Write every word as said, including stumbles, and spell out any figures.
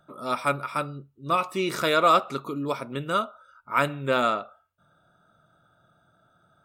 حن حنعطي خيارات لكل واحد منها عن